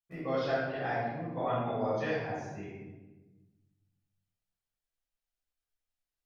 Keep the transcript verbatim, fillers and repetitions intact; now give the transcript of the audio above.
باشد که اکنون با آن مواجه هستید.